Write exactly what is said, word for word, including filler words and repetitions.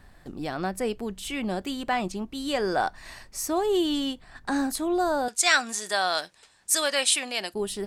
怎么样？那这一部剧呢，第一班已经毕业了，所以呃，除了这样子的自卫队训练的故事，